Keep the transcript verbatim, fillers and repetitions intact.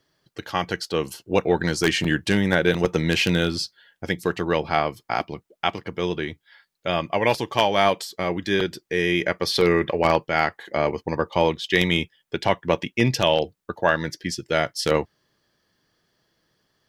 the context of what organization you're doing that in, what the mission is, I think for it to really have applic- applicability. Um, I would also call out, uh, we did a episode a while back uh, with one of our colleagues, Jamie, that talked about the Intel requirements piece of that. So